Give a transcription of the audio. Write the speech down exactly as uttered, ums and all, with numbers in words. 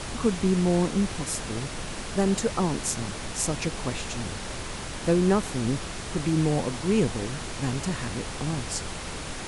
could be more impossible than to answer such a question, though nothing could be more agreeable than to have it asked.